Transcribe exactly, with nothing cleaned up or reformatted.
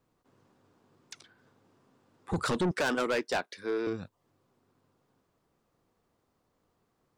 พวกเขาต้องการอะไรจากเธอ